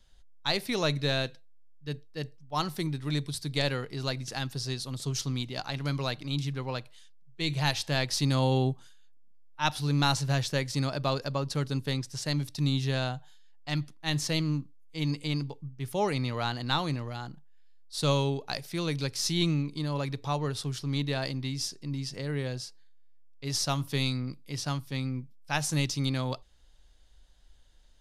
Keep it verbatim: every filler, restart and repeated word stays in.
I feel like that that that one thing that really puts together is like this emphasis on social media. I remember like in Egypt there were like big hashtags, you know, absolutely massive hashtags, you know, about about certain things. The same with Tunisia, and and same in in before in Iran and now in Iran. So I feel like like seeing, you know, like the power of social media in these in these areas is something is something fascinating, you know.